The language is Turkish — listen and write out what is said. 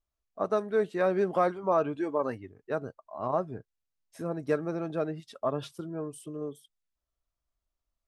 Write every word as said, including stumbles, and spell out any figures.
Adam diyor ki yani benim kalbim ağrıyor diyor, bana geliyor. Yani abi, siz hani gelmeden önce hani hiç araştırmıyor musunuz?